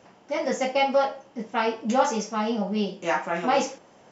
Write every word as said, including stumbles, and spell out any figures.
then the second bird the fly yours is flying away yeah flying away mine is